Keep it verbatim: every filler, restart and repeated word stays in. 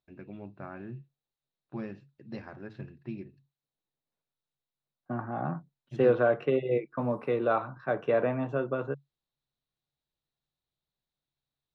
como tal, pues dejar de sentir. Ajá. Sí, o Entonces, sea que como que la hackear en esas bases.